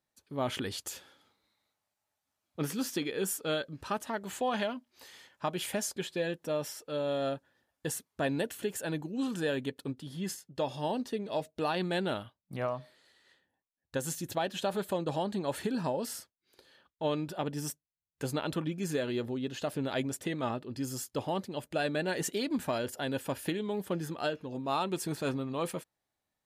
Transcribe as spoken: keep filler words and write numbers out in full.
war schlecht. Und das Lustige ist, äh, ein paar Tage vorher habe ich festgestellt, dass äh, es bei Netflix eine Gruselserie gibt und die hieß The Haunting of Bly Manor. Ja. Das ist die zweite Staffel von The Haunting of Hill House. Und aber dieses, das ist eine Anthologieserie, wo jede Staffel ein eigenes Thema hat. Und dieses The Haunting of Bly Manor ist ebenfalls eine Verfilmung von diesem alten Roman, beziehungsweise eine Neuverfilmung